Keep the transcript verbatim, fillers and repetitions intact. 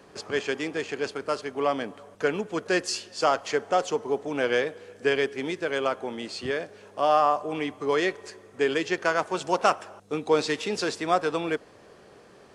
Președinte, și respectați regulamentul. Că nu puteți să acceptați o propunere de retrimitere la comisie a unui proiect de lege care a fost votat. În consecință, stimate domnule